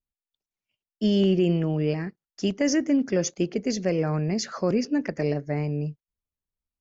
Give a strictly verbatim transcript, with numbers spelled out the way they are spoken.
Η Ειρηνούλα κοίταζε την κλωστή και τις βελόνες χωρίς να καταλαβαίνει.